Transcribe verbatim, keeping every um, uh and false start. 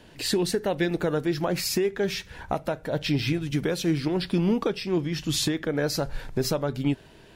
que se você está vendo cada vez mais secas atingindo diversas regiões que nunca tinham visto seca nessa, nessa magnitude.